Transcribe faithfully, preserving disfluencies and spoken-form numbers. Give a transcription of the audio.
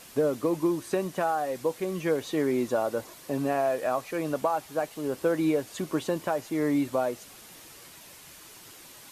the Gogu Sentai Bokenger series, uh, the, and that I'll show you in the box is actually the thirtieth Super Sentai series by